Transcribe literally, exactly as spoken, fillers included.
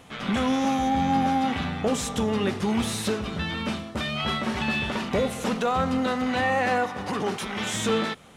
Nous, on se tourne les pouces, on fredonne un air où l'on tousse.